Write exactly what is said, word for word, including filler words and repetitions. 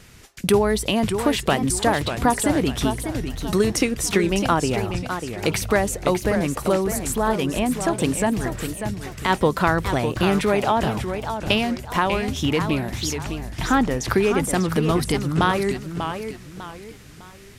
Doors and Doors push-button and start push proximity, start key. proximity key. Bluetooth streaming, Bluetooth audio. streaming audio. Express, Express open and closed open sliding and tilting sunroof. sunroof. Apple CarPlay, Apple Android, Auto. Android Auto. And power and heated, power mirrors. heated mirrors. Honda's created Honda's some of the most admired, admired